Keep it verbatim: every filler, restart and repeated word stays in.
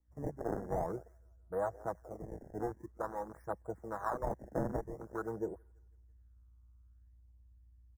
Güzel. Beyaz şapkalı, sırılsıklam olmuş şapkasını hala tutuldığını görünce